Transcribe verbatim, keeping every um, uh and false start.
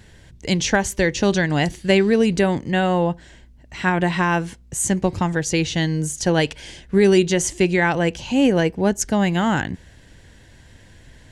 entrust their children with, they really don't know how to have simple conversations to like really just figure out like, hey, like what's going on?